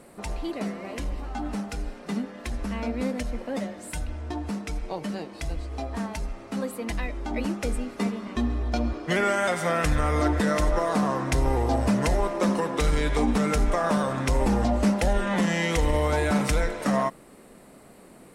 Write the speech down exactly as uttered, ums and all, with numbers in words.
Peter, right? Mm-hmm. I really like your photos. Oh, thanks. thanks. Uh, listen, are, are you busy Friday night? Mira esa nena la que va bajando. Me gusta el cortejito que le está dando. Conmigo ella se cae.